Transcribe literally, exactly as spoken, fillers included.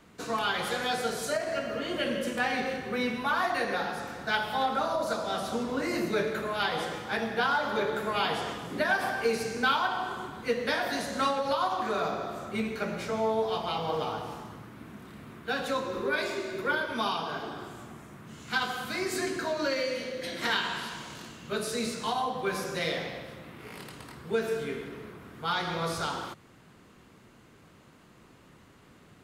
Christ. And as the second reading today reminded us that for those of us who live with Christ and die with Christ, death is not, death is no longer in control of our life. That your great-grandmother have physically passed, but she's always there with you, by your side.